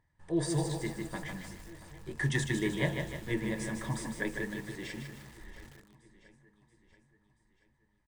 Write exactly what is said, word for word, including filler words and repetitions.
all sorts of different functions. It could just be linear, moving at some constant rate to a new position.